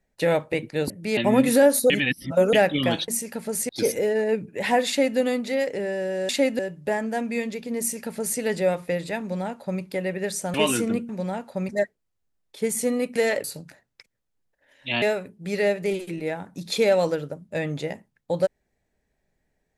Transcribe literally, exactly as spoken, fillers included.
Cevap bekliyorsun. Bir ama Ben güzel soru. evet, Bir bekliyorum dakika. Nesil kafası ki açıkçası. e, her şeyden önce e, şey benden bir önceki nesil kafasıyla cevap vereceğim buna. Komik gelebilir sana. Alırdım. Kesinlikle buna komik. Kesinlikle Yani ev, bir ev değil ya. İki ev alırdım önce. O da